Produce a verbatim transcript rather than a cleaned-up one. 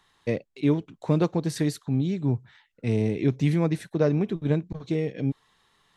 é, eu, quando aconteceu isso comigo, é, eu tive uma dificuldade muito grande porque